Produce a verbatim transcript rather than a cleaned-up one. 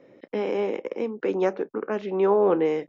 è, è impegnato in una riunione.